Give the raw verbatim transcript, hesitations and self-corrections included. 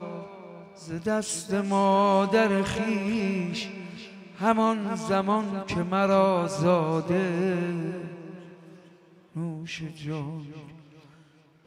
ز دست مادر خویش همان زمان که مرا زاده نوش جان